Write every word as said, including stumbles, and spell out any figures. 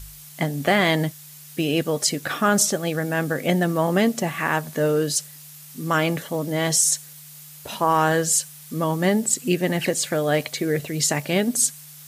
and then be able to constantly remember in the moment to have those mindfulness pause moments, even if it's for like two or three seconds,